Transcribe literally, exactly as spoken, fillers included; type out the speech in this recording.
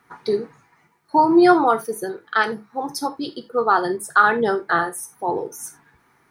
two. Homeomorphism and homotopy equivalence are known as follows.